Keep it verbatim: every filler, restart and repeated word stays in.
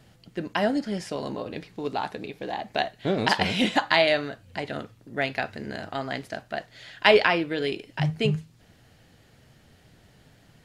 The, I only play a solo mode, and people would laugh at me for that. But oh, I, I am I don't rank up in the online stuff. But I, I really I think